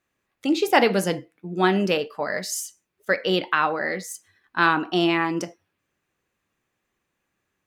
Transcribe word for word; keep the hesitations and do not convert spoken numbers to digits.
I think she said it was a one day course for eight hours. Um, and